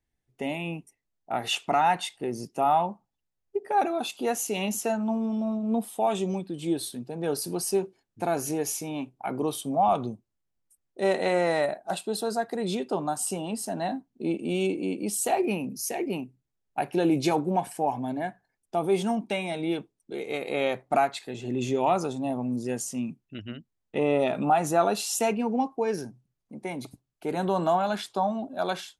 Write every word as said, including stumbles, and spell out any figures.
tem as práticas e tal. E, cara, eu acho que a ciência não, não, não foge muito disso, entendeu? Se você trazer assim, a grosso modo, é, é, as pessoas acreditam na ciência, né? E, e- e- e seguem, seguem aquilo ali de alguma forma, né? Talvez não tenha ali é, é, é, práticas religiosas, né? Vamos dizer assim, Uhum. é, mas elas seguem alguma coisa, entende? Querendo ou não, elas estão, elas